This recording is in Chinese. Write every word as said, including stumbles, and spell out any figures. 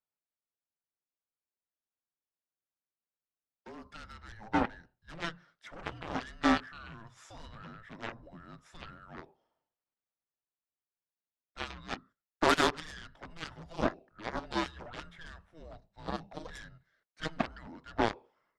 呃，对对对，有道理。因为求生者应该是四个人是在五个人，四个人弱。对对对，大家可以团队合作，然后呢，有人去负责勾引监管者，对吧？